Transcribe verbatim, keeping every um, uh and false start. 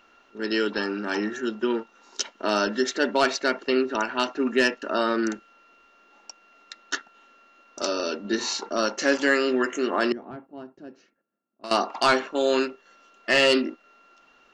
video than I usually do. Uh, just step-by-step things on how to get um, uh, this uh, tethering working on your iPod Touch, uh, iPhone, and